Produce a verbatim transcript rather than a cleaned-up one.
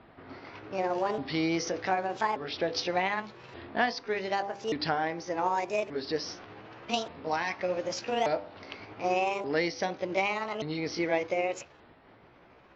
You know, one piece of carbon fiber stretched around, and I screwed it up a few times, and all I did was just paint black over the screw up and lay something down. I mean, you can see right there, it's